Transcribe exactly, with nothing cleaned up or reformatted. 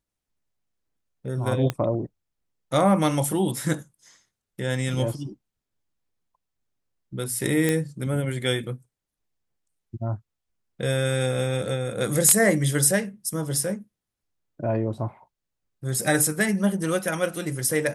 ال- معروفة أوي. اه ما المفروض يعني يس. المفروض. بس ايه دماغي مش جايبه. آه. آه آه آه، فرساي، مش فرساي اسمها فرساي؟ أيوة صح. فرس... انا صدقني دماغي دلوقتي عماله تقول لي فرساي.